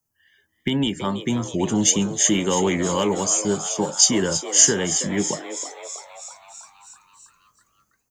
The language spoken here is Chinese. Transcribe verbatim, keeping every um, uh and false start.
宾利坊滨湖中心是一个位于俄罗斯索契的室内体育馆。